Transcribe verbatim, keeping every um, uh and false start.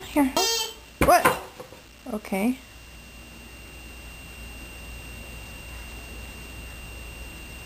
Here. What? Okay.